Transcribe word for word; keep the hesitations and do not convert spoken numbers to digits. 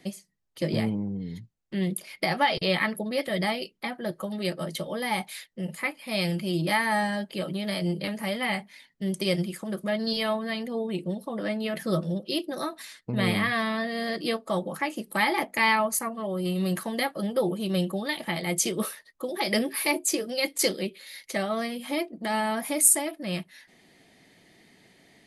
kiểu vậy. Ừ. Ừ. Đã vậy anh cũng biết rồi đấy, áp lực công việc ở chỗ là ừ, khách hàng thì à, kiểu như là em thấy là ừ, tiền thì không được bao nhiêu, doanh thu thì cũng không được bao nhiêu, thưởng cũng ít nữa, mà Ừ. à, yêu cầu của khách thì quá là cao, xong rồi mình không đáp ứng đủ thì mình cũng lại phải là chịu cũng phải đứng ra chịu nghe chửi. Trời ơi, hết à, hết sếp nè,